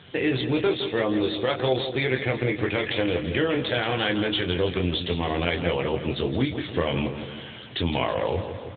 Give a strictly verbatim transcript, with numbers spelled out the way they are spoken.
is with us from the Spreckles Theater Company production of Urinetown. I mentioned it opens tomorrow night. No, it opens a week from tomorrow.